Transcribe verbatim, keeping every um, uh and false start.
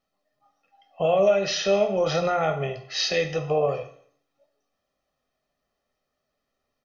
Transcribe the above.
"All I saw was an army," said the boy.